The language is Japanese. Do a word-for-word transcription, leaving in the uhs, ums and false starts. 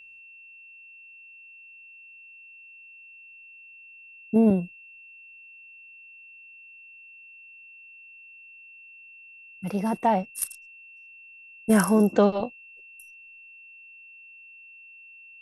うん。ありがたい。いや、本当。